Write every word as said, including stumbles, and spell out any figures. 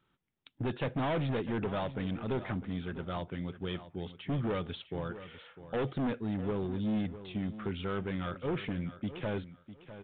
The technology that you're developing and other companies are developing with wave pools to grow the sport ultimately will lead to preserving our ocean, because